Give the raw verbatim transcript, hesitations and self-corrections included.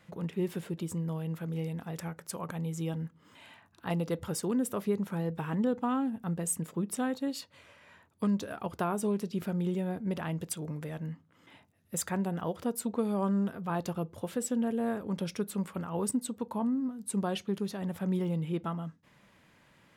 und Hilfe für diesen neuen Familienalltag zu organisieren. Eine Depression ist auf jeden Fall behandelbar, am besten frühzeitig. Und auch da sollte die Familie mit einbezogen werden. Es kann dann auch dazu gehören, weitere professionelle Unterstützung von außen zu bekommen, zum Beispiel durch eine Familienhebamme.